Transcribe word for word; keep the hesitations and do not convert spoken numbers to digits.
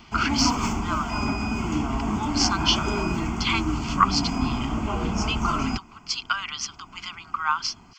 Crisp warm sunshine, tangled frost in the air, mingled with the woodsy odours of the withering grasses.